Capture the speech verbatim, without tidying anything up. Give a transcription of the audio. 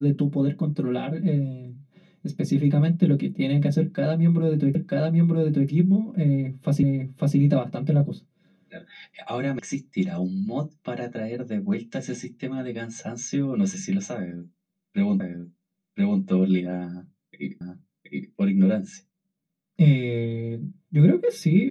de tu poder controlar eh, específicamente lo que tiene que hacer cada miembro de tu, cada miembro de tu equipo, eh, faci- facilita bastante la cosa. Claro. Ahora existirá un mod para traer de vuelta ese sistema de cansancio, no sé si lo sabes. Pregunto, pregunto por, la- y- y por ignorancia. Eh, yo creo que sí,